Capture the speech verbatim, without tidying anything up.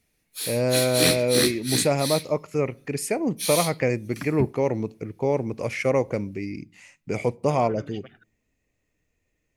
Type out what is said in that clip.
آه، مساهمات اكتر. كريستيانو بصراحه كانت بتجيله الكور مت- الكور متقشره، وكان بي بيحطها على طول.